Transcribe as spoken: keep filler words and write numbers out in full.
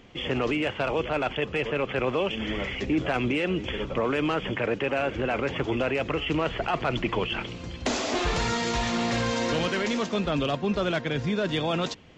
En Novilla-Zaragoza, la C P cero cero dos, y también problemas en carreteras de la red secundaria próximas a Panticosa. Como te venimos contando, la punta de la crecida llegó anoche.